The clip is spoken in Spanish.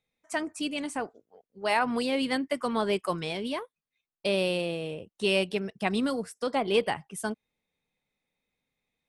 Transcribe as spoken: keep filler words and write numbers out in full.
Shang-Chi tiene esa wea muy evidente como de comedia, eh, que, que, que a mí me gustó caleta, que son